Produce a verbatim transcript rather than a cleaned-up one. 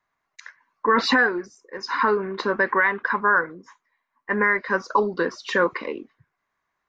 Grottoes is home to the Grand Caverns, America's oldest show cave.